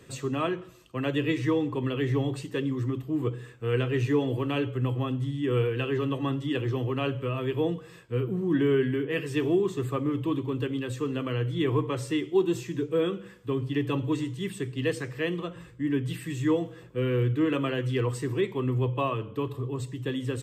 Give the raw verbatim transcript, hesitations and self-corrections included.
On a des régions comme la région Occitanie où je me trouve, euh, la région Rhône-Alpes-Normandie, euh, la région Normandie, la région Rhône-Alpes-Aveyron, euh, où le, le R zéro, ce fameux taux de contamination de la maladie, est repassé au-dessus de un, donc il est en positif, ce qui laisse à craindre une diffusion euh, de la maladie. Alors c'est vrai qu'on ne voit pas d'autres hospitalisations